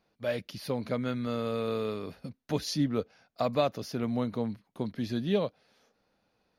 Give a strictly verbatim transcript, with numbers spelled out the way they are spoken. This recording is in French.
ben, qui sont quand même euh, possibles à battre, c'est le moins qu'on, qu'on puisse dire.